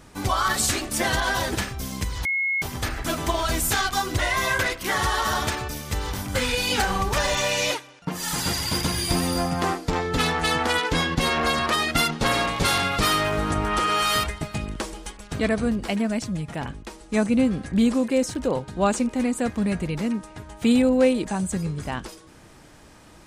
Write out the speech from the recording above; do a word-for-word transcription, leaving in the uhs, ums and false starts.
Washington, the voice of America, V O A. 여러분 안녕하십니까? 여기는 미국의 수도 워싱턴에서 보내드리는 브이오에이 방송입니다.